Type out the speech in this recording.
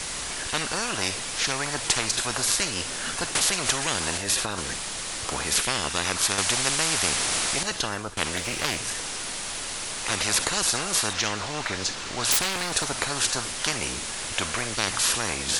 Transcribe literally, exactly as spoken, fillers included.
and early showing a taste for the sea that seemed to run in his family, for his father had served in the Navy in the time of Henry the Eighth, and his cousin, Sir John Hawkins, was sailing to the coast of Guinea to bring back slaves